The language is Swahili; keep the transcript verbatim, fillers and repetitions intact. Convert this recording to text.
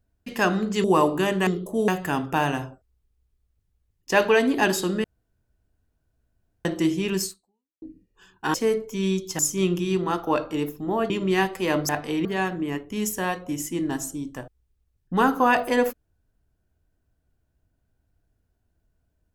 katika mji wa Uganda mkuu wa Kampala. Kyagulanyi alisomea The Hills cheti cha msingi mwaka wa elfu moja miaka ya mia tisa tisini na sita. Mwaka wa elfu